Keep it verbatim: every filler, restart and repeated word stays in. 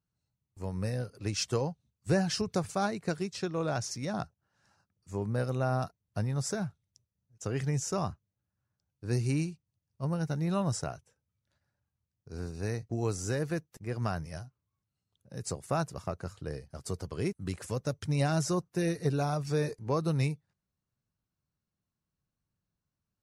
ואומר לאשתו, והשותפה העיקרית שלו לעשייה, ואומר לה, אני נוסע, צריך לנסוע. והיא אומרת, אני לא נוסעת. והוא עוזב את גרמניה, צרפת ואחר כך לארצות הברית, בעקבות הפנייה הזאת אליו, בוא אדוני,